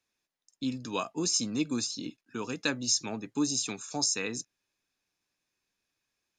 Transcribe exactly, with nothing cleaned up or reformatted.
Il doit aussi négocier le rétablissement des positions françaises.